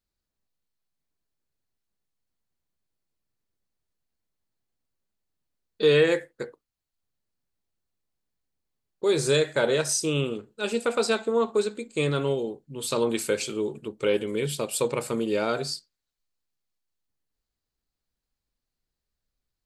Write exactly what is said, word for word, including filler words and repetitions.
É, pois é, cara, é assim. A gente vai fazer aqui uma coisa pequena no, no salão de festa do, do prédio mesmo, sabe? Só para familiares.